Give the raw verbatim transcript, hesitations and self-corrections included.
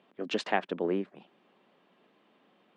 You'll just have to believe me.